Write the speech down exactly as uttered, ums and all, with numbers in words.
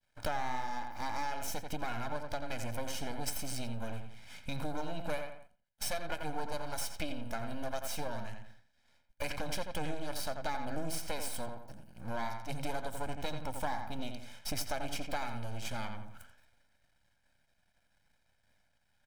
a settimana, una volta al mese fa uscire questi singoli in cui comunque sembra che vuoi dare una spinta, un'innovazione. E il concetto Junior Saddam lui stesso lo ha tirato fuori tempo fa, quindi si sta recitando, diciamo.